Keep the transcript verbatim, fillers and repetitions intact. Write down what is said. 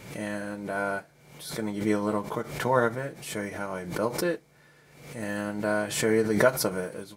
and uh, just going to give you a little quick tour of it, show you how I built it, and uh, show you the guts of it as well.